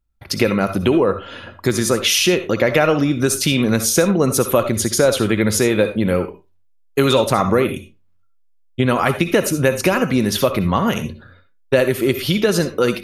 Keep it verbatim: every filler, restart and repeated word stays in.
to get him out the door, because he's like, shit, like I got to leave this team in a semblance of fucking success, or they're going to say that, you know, it was all Tom Brady. You know, I think that's that's got to be in his fucking mind, that if, if he doesn't, like,